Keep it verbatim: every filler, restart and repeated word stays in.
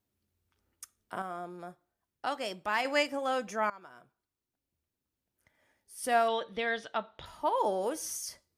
Um, okay, Bywig Hello Drama. So there's a post